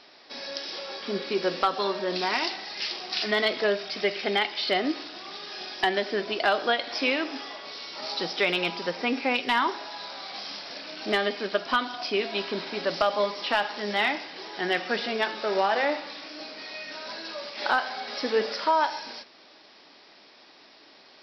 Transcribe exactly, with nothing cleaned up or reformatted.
You can see the bubbles in there. And then it goes to the connection. And this is the outlet tube. It's just draining into the sink right now. Now this is the pump tube. You can see the bubbles trapped in there. And they're pushing up the water up to the top.